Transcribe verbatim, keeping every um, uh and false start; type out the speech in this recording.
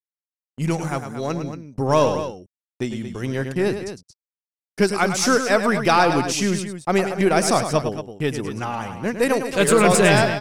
You don't, you don't have, have one, one bro that you, you bring your kids. Because I'm, I'm sure, sure every guy, guy would choose. choose I mean, I mean dude, I saw a couple kids that were nine. They're, they don't. That's what I'm saying. That.